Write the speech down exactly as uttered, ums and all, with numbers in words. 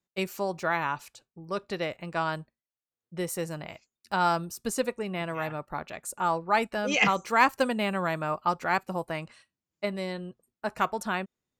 a full draft, looked at it, and gone, this isn't it. Um, specifically NaNoWriMo yeah. projects. I'll write them. Yes. I'll draft them in NaNoWriMo. I'll draft the whole thing. And then a couple times